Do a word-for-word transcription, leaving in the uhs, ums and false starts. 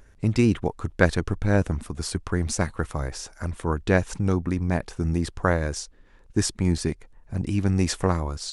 Indeed, what could better prepare them for the supreme sacrifice, and for a death nobly met than these prayers, this music, and even these flowers?